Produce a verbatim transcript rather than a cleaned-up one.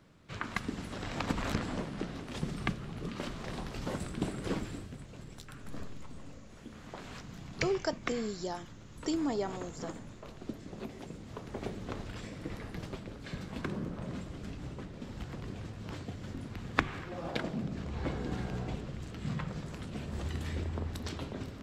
Только ты и я, ты моя муза.